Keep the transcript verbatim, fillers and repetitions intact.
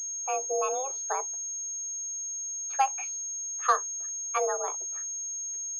there's many a slip, twixt cup and the lip.